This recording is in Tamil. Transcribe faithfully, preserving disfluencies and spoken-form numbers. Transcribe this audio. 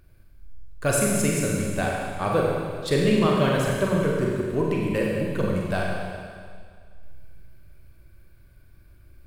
கசின்ஸை சந்தித்தார். அவர் சென்னை மாகாண சட்டமன்றத்திற்கு போட்டியிட ஊக்கமளித்தார்.